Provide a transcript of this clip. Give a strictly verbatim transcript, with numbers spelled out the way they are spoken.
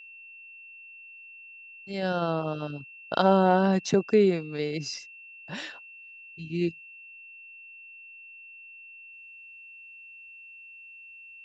Ya. Aa, çok iyiymiş. İyi.